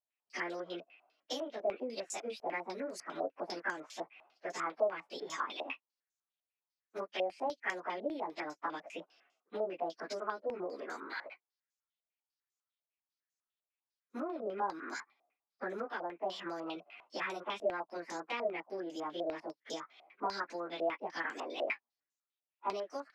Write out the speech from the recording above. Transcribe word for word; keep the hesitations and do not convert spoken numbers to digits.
Kainuihin eritoten yhdessä ystävänsä nuuskamuukkosen kanssa, jota hän kovasti ihailee. Mutta jos seikkailu käy liian pelottavaksi, Muumipeikko turvautuu Muumimammaan. Muumimamma on mukavan pehmoinen ja hänen käsilaukkunsa on täynnä kuivia villasukkia, mahapulveria ja karamelleja. Hän ei koskaan